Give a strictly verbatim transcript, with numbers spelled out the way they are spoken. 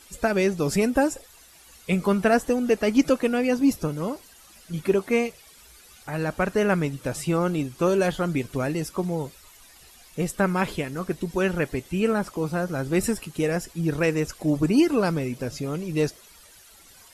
esta vez doscientas, encontraste un detallito que no habías visto, ¿no? Y creo que a la parte de la meditación y de todo el ashram virtual es como esta magia, ¿no? Que tú puedes repetir las cosas las veces que quieras y redescubrir la meditación y des